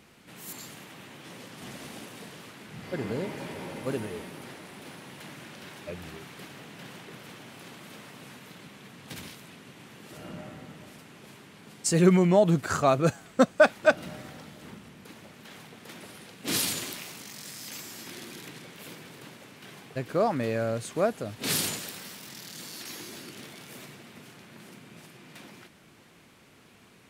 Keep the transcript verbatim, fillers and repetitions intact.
Wait a minute. Wait a minute. Exit. C'est le moment de crabe. D'accord, mais euh, soit.